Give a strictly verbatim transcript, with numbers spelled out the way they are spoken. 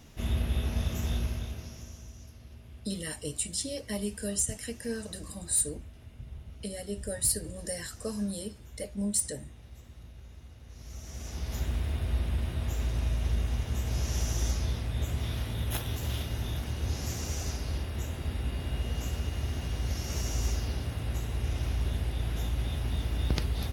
Il a étudié à l'école Sacré-Cœur de Grand-Sault et à l'école secondaire Cormier d'Edmundston.